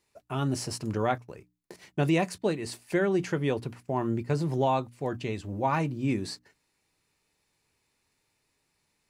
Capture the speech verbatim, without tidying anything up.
on the system directly. Now, the exploit is fairly trivial to perform because of log four j's wide use.